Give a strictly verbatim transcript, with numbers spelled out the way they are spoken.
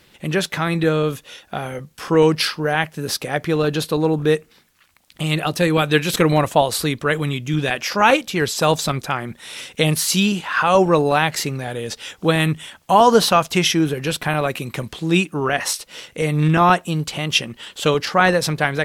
and just kind of uh, protract the scapula just a little bit. And I'll tell you what, they're just going to want to fall asleep right when you do that. Try it to yourself sometime and see how relaxing that is. When all the soft tissues are just kind of like in complete rest and not in tension. So try that sometimes.